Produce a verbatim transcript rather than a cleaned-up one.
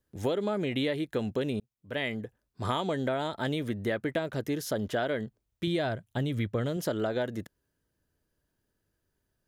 Verma media ही company, brand, म्हामंडळां आनी विद्यापिठांखातीर संचारण, PR. आनी विपणन सल्लागार दिता.